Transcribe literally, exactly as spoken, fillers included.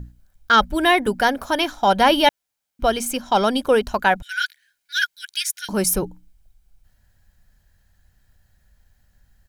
আপোনাৰ দোকানখনে সদায় ইয়াৰ পলিচি সলনি কৰি থকাৰ ফলত মই অতিষ্ঠ হৈছোঁ।